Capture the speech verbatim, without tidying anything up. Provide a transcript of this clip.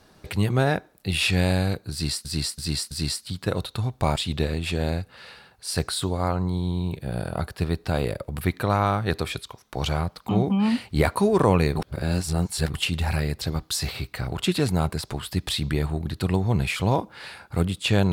Řekněme, že zjist, zjist, zjist, zjistíte od toho páru, přijde, že sexuální aktivita je obvyklá, je to všecko v pořádku. Mm-hmm. Jakou roli v zance učit hraje třeba psychika? Určitě znáte spousty příběhů, kdy to dlouho nešlo, rodiče